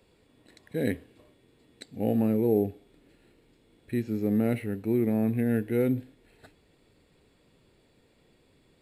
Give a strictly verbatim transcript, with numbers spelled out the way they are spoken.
Okay, all my little pieces of mesh are glued on here good.